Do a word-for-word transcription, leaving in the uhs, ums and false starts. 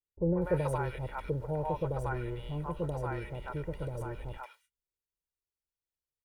คุณแม่สบายดีครับคุณพ่อก็สบายดีน้องก็สบายดีครับพี่ก็สบายดีครับ